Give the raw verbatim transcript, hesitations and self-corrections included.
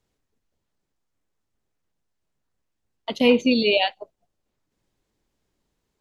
अच्छा, इसीलिए याद।